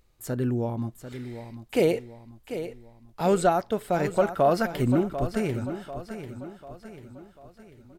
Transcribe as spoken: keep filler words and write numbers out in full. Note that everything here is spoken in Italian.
dell'uomo, dell'uomo che, che ha osato fare qualcosa che non poteva.